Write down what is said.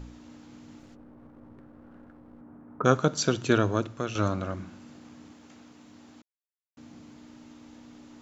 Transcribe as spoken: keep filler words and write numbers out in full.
Как отсортировать по жанрам?